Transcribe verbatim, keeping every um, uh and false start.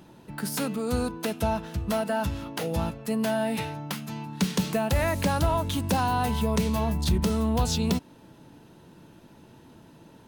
くすぶってた、まだ終わってない。誰かの期待よりも自分を信じ